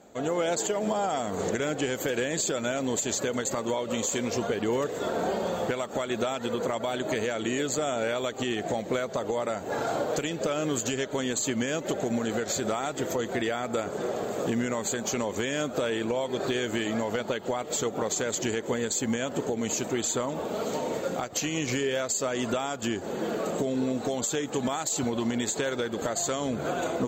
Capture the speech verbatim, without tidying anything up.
A UniOeste é uma grande referência, né, no sistema estadual de ensino superior, pela qualidade do trabalho que realiza, ela que completa agora trinta anos de reconhecimento como universidade, foi criada em mil novecentos e noventa e logo teve em noventa e quatro seu processo de reconhecimento como instituição. Atinge essa idade com um conceito máximo do Ministério da Educação no